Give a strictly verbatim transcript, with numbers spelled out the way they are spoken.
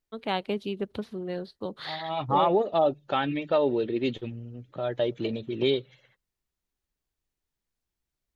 तो क्या क्या चीजें पसंद है उसको। आ, हाँ तो वो आ, कान में का वो बोल रही थी झुमका टाइप लेने के लिए।